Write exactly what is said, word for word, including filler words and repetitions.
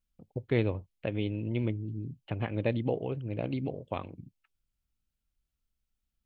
ok rồi, tại vì như mình chẳng hạn người ta đi bộ ấy, người ta đi bộ khoảng